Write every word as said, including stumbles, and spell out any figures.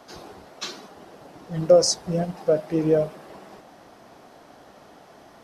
Endosymbiont bacteria